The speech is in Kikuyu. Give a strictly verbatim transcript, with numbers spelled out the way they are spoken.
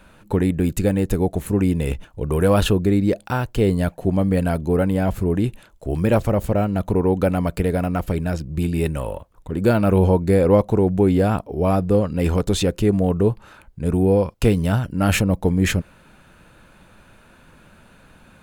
kũrĩ indo itiganĩte gũkũ bũrũri-inĩ, ũndũ ũrĩa wacũngĩrĩirie a Kenya kuma mĩena ngũrani ya bũrũri kumĩra barabara na kũrũrũngana makĩregana na finance bill ĩno. Kũringana na rũhonge rwa kũrũmbũiya watho na ihoto cia kĩmũndũ nĩruo Kenya National Commission